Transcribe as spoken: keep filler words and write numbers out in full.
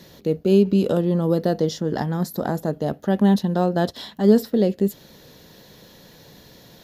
the baby, or you know whether they should announce to us that they are pregnant and all that. I just feel like this